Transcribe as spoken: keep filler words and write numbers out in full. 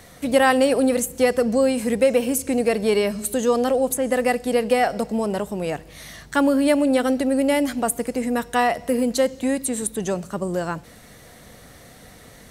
Федеральный университет буй хүрбе бәхис күнігердері студионлар опсайдаргар керерге документары құмыйыр. Қамығыя мұнияғын түмігінен бастықы түхімаққа тұхынча түйет сүйсі студион қабылдыға.